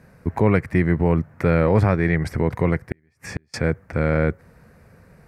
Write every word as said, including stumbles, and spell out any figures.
kollektiivi poolt, osade inimeste poolt kollektiivist, siis et